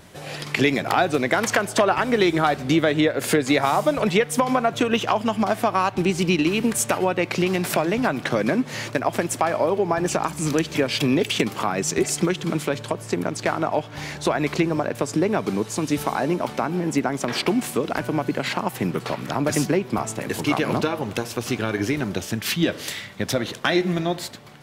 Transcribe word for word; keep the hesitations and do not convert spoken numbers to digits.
Klingen. Also eine ganz, ganz tolle Angelegenheit, die wir hier für Sie haben. Und jetzt wollen wir natürlich auch noch mal verraten, wie Sie die Lebensdauer der Klingen verlängern können. Denn auch wenn zwei Euro meines Erachtens ein richtiger Schnäppchenpreis ist, möchte man vielleicht trotzdem ganz gerne auch so eine Klinge mal etwas länger benutzen und sie vor allen Dingen auch dann, wenn sie langsam stumpf wird, einfach mal wieder scharf hinbekommen. Da haben wir das, den Blade Master im Programm. Es geht ja auch ne? darum, das, was Sie gerade gesehen haben, das sind vier. Jetzt habe ich einen benutzt.